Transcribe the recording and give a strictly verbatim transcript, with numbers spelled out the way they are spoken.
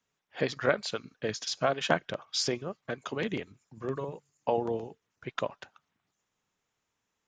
His grandson is the Spanish actor, singer and comedian Bruno Ouro-Pichot.